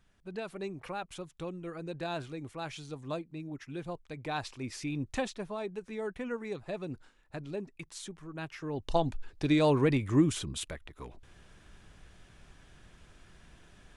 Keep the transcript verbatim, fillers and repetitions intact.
The deafening claps of thunder and the dazzling flashes of lightning which lit up the ghastly scene testified that the artillery of heaven had lent its supernatural pomp to the already gruesome spectacle.